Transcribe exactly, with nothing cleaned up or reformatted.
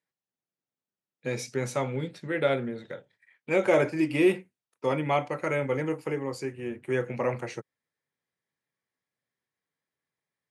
É, se pensar muito, verdade mesmo, cara. Não, cara, te liguei, tô animado pra caramba. Lembra que eu falei pra você que, que eu ia comprar um cachorro?